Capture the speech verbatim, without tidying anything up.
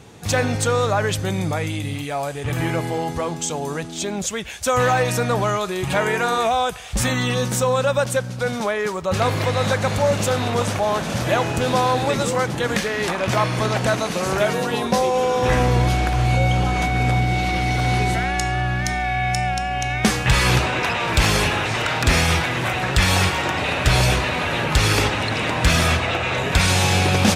Gentle Irishman, mighty odd, a beautiful brogue, so rich and sweet. To rise in the world he carried a heart. See, it's sort of a tipping way, with a love for the liquor Portson was born. Helped him on with his work every day, hit a drop of the catheter every morn.